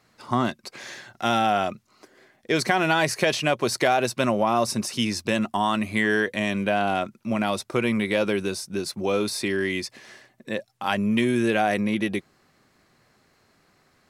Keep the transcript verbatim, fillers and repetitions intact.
Hunt. Uh, it was kind of nice catching up with Scott. It's been a while since he's been on here, and uh, when I was putting together this this Woe series, I knew that I needed to